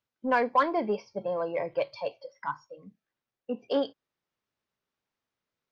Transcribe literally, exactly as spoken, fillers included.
No wonder this vanilla yogurt tastes disgusting. It's e-